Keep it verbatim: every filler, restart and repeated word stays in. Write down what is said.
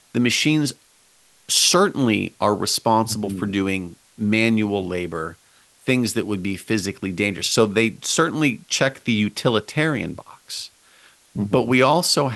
the machines certainly are responsible mm-hmm. for doing manual labor, things that would be physically dangerous. So they certainly check the utilitarian box. Mm-hmm. But we also